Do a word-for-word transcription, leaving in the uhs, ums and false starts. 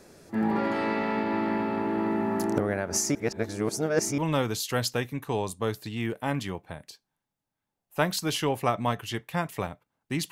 Then we're going to have a C. You'll know the stress they can cause both to you and your pet. Thanks to the SureFlap microchip cat flap, these